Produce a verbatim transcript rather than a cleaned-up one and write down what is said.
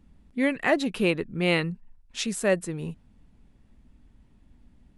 "You're an educated man," she said to me.